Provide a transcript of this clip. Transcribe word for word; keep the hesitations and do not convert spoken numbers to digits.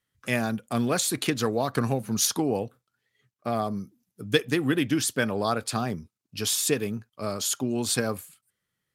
And unless the kids are walking home from school, um, they, they really do spend a lot of time just sitting. Uh, schools have